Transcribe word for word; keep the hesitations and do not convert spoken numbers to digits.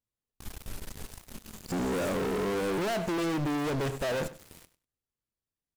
Yeah, that may be a bit better.